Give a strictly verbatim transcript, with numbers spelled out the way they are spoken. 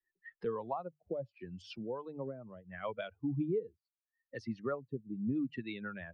There are a lot of questions swirling around right now about who he is, as he's relatively new to the internet